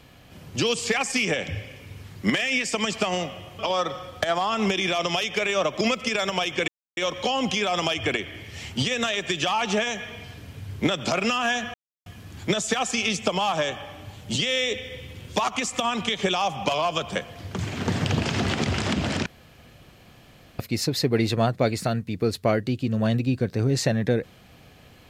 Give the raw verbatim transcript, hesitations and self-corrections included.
जो सियासी है, मैं ये समझता हूं और ऐवान मेरी रहनुमाई करे और हुकूमत की रहनुमाई करे और कौम की रहनुमाई करे, ये ना एहतजाज है, न धरना है, न सियासी इज्तिमा है, ये पाकिस्तान के खिलाफ बगावत है। की सबसे बड़ी जमात पाकिस्तान पीपल्स पार्टी की नुमाइंदगी करते हुए सेनेटर